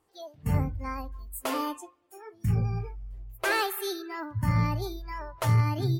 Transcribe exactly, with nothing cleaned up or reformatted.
It look like it's magic. I see nobody, nobody